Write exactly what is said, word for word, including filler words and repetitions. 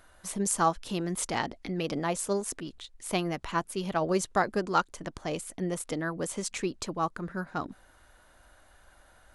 himself came instead and made a nice little speech, saying that Patsy had always brought good luck to the place and this dinner was his treat to welcome her home.